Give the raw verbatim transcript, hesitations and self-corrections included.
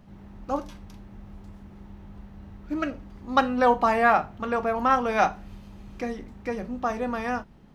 แล้วเฮ้ยมันมันเร็วไปอ่ะมันเร็วไปมากๆเลยอ่ะแกแกอย่าเพิ่งไปได้ไหมอ่ะ